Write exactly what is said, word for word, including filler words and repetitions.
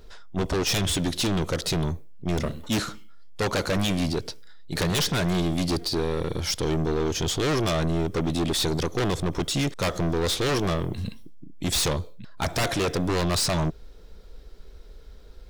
мы получаем субъективную картину мира, их, то, как они видят. И, конечно, они видят, что им было очень сложно, они победили всех драконов на пути, как им было сложно, и все. А так ли это было на самом деле?